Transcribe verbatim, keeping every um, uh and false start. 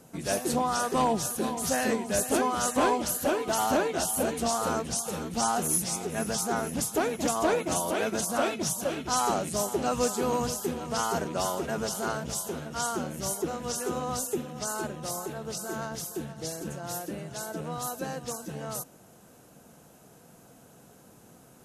你在传梦，谁在传梦？大大在传，怕死那边上，ကြောင်းတော့那边上，啊，从那不就，马的到那边上，啊，从那不就，马的到那边上，人在那的我被动摇。